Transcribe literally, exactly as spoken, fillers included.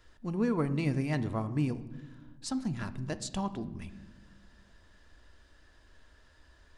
When we were near the end of our meal, something happened that startled me.